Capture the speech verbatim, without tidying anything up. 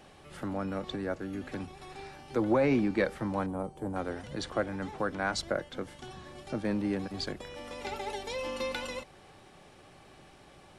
From one note to the other, you can, the way you get from one note to another is quite an important aspect of, of Indian music.